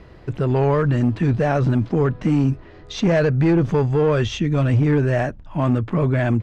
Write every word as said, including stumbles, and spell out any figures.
with the Lord in two thousand fourteen. She had a beautiful voice. You're going to hear that on the program